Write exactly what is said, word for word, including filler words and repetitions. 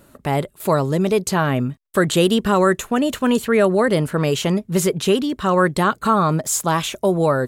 bed for a limited time. For J D Power twenty twenty-three award information, visit j d power dot com slash awards.